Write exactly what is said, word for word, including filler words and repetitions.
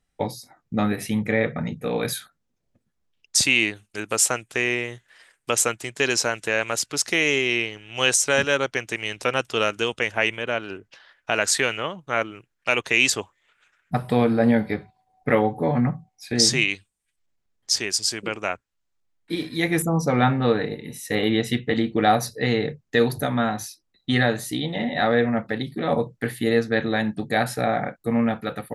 donde se increpan y todo eso. Sí, es bastante, bastante interesante. Además, pues que muestra el arrepentimiento natural de Oppenheimer al, a la acción, ¿no? Al, a lo que hizo. A todo el daño que provocó, ¿no? Sí. Sí, sí, eso sí es verdad. Y ya que estamos hablando de series y películas, eh, ¿te gusta más ir al cine a ver una película o prefieres verla en tu casa con una plataforma?